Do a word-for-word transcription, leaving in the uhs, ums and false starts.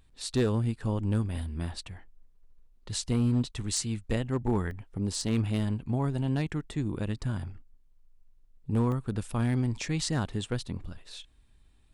Still he called no man master, disdained to receive bed or board from the same hand more than a night or two at a time, nor could the fireman trace out his resting place.